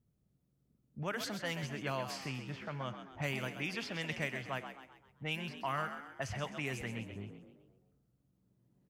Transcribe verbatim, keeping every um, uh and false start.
What are some things that y'all see just from a, hey, like these are some indicators like things aren't as healthy as they need to be?